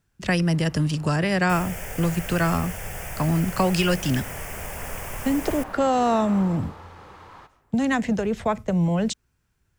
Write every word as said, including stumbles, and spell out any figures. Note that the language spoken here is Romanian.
Intra imediat în vigoare, era lovitura ca, un, ca o ghilotină. Pentru că noi ne-am fi dorit foarte mult